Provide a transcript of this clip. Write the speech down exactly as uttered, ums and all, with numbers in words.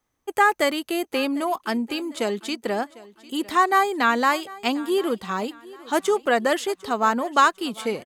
અભિનેતા તરીકે તેમનું અંતિમ ચલચિત્ર 'ઇથાનાઈ નાલાઈ એંગિરુથાઈ' હજુ પ્રદર્શિત થવાનું બાકી છે.